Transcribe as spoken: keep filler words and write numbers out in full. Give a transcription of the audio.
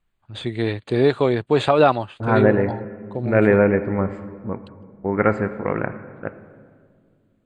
Así que te dejo y después hablamos, te Ah, digo dale, cómo, cómo me dale, fue. dale, Tomás. Bueno, pues gracias por hablar. Dale.